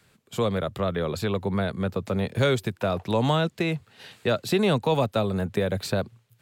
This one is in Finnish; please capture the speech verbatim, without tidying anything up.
Suomi Rap radiolla silloin, kun me, me tota, niin, höystit täältä lomailtiin. Ja Sini on kova tällainen, tiedäksä,